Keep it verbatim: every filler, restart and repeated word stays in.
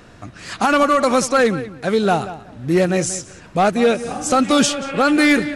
ආනමඩුවට first time ඇවිල්ලා බී එන් S භාතිය සන්තෝෂ් රන්දීර්